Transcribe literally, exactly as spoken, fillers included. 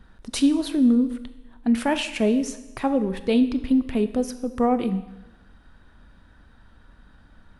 The tea was removed, and fresh trays covered with dainty pink papers were brought in.